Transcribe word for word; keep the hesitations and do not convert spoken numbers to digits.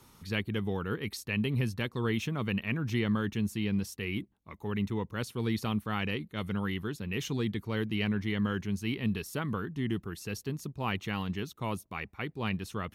Executive order extending his declaration of an energy emergency in the state. According to a press release on Friday, Governor Evers initially declared the energy emergency in December due to persistent supply challenges caused by pipeline disruptions